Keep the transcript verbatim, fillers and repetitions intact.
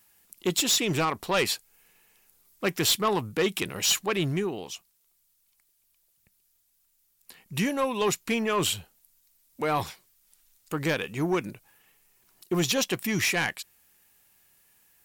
It just seems out of place, like the smell of bacon or sweating mules. Do you know Los Pinos? Well, forget it, you wouldn't. It was just a few shacks.